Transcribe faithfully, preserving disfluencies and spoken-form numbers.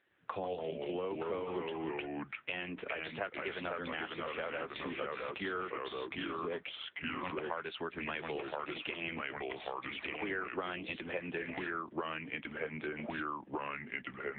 called Glow Code, and I just have to give another massive shout out to Obscure Music, one of the hardest working labels in the game, queer run independent, queer run independent, queer run independent.